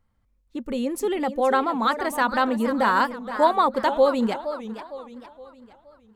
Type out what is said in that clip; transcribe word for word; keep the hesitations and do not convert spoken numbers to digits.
இப்படி இன்சுலினை போடாம மாத்திரை சாப்பிடாம இருந்தா கோமாவுக்கு தான் போவீங்க.